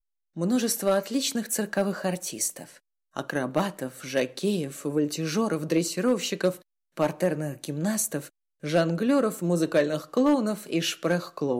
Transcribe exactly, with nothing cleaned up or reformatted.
Множество отличных цирковых артистов, акробатов, жокеев, вольтежеров, дрессировщиков, партерных гимнастов, жонглеров, музыкальных клоунов и шпрех-клоунов.